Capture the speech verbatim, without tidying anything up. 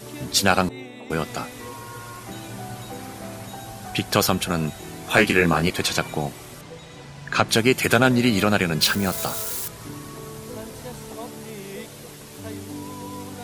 지나간 보였다. 빅터 삼촌은 활기를 많이 되찾았고 갑자기 대단한 일이 일어나려는 참이었다.